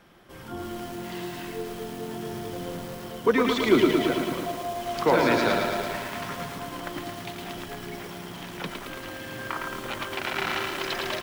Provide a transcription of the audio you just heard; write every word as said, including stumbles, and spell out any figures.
Would you excuse me, gentlemen? Of course, sir.